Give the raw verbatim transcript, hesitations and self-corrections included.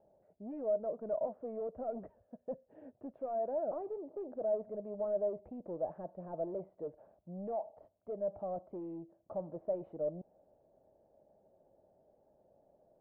You are not going to offer your tongue to try it out. I didn't think that I was going to be one of those people that had to have a list of not dinner party conversation or